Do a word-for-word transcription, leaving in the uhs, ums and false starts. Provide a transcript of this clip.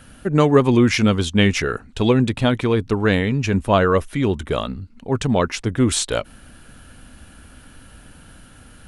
No revolution of his nature to learn to calculate the range and fire a field gun or to march the goose step.